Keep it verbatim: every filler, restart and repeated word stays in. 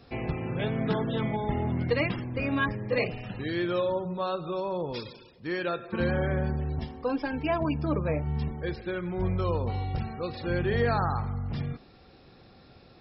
Mi amor. Tres temas, tres. Y dos más dos, diera tres. Con Santiago Iturbe. Este mundo no sería